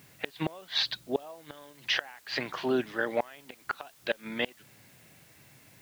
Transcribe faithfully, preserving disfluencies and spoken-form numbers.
His most well-known tracks include "Rewind" and "Cut the Midwife".